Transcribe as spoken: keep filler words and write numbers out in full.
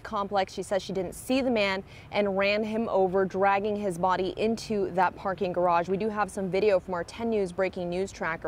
complex. She says she didn't see the man and ran him over, dragging his body into that parking garage. We do have some video from our ten News breaking news tracker.